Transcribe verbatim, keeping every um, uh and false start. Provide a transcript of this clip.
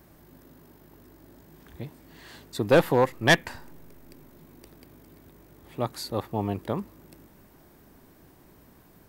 Okay. So, therefore, net flux of momentum